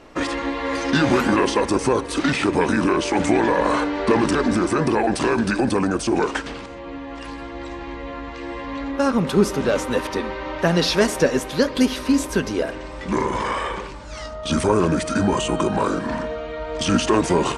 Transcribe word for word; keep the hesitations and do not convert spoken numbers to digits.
Ihr bringt mir das Artefakt, ich repariere es und voila. Damit retten wir Vendra und treiben die Unterlinge zurück. Warum tust du das, Neftin? Deine Schwester ist wirklich fies zu dir. Na, sie war ja nicht immer so gemein. Sie ist einfach